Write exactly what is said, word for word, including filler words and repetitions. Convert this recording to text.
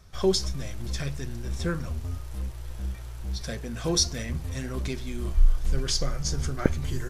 host name. You type that in the terminal. Just type in host name and it'll give you the response. And for my computer,